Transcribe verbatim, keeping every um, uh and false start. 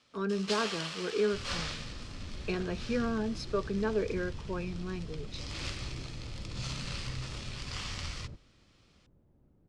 Onondaga were Iroquois, and the Huron spoke another Iroquoian language.